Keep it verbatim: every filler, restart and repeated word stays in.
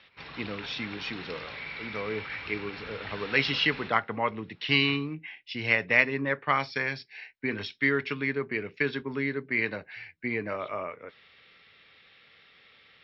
You know, she was she was a you know it, it was a, her relationship with Doctor Martin Luther King. She had that in that process. Being a spiritual leader, being a physical leader, being a being a, a, a